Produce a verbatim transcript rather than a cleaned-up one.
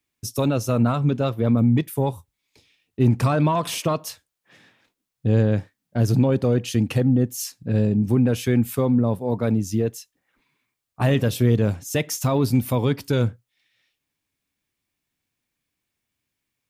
ist Donnerstagnachmittag. Wir haben am Mittwoch in Karl-Marx-Stadt, äh, also Neudeutsch in Chemnitz, äh, einen wunderschönen Firmenlauf organisiert. Alter Schwede, sechstausend Verrückte.